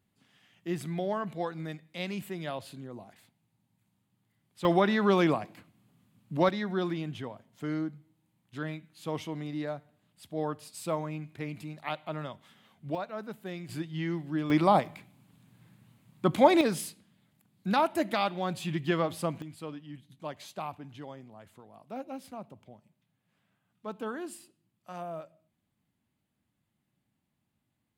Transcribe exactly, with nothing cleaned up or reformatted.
is more important than anything else in your life. So what do you really like? What do you really enjoy? Food, drink, social media, sports, sewing, painting, I, I don't know. What are the things that you really like? The point is not that God wants you to give up something so that you like stop enjoying life for a while. That, that's not the point. But there is uh,